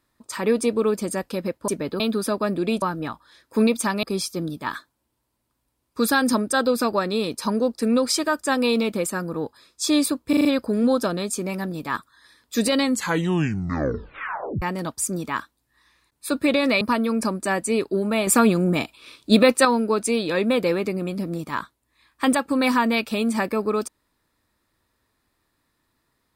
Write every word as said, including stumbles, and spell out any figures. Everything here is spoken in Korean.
자료집으로 제작해 배포집에도 개인 도서관 누리하며 국립장애 게시됩니다. 부산 점자도서관이 전국 등록 시각장애인을 대상으로 시수필 공모전을 진행합니다. 주제는 자유입니다. 제한은 없습니다. 수필은 A판용 점자지 오 매에서 육 매, 이백 자 원고지 십 매 내외 등이면 됩니다. 한 작품에 한해 개인 자격으로